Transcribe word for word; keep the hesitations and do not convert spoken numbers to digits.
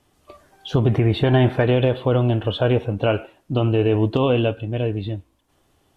Sus divisiones inferiores fueron en Rosario Central, donde debutó en la Primera División.